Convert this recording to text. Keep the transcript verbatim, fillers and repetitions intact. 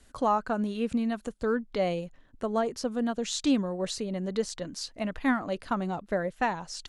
o'clock on the evening of the third day, the lights of another steamer were seen in the distance, and apparently coming up very fast.